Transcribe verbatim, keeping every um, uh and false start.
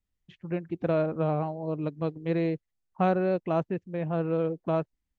student की तरह रहा हूँ, और लगभग मेरे हर क्लासेस में, हर क्लास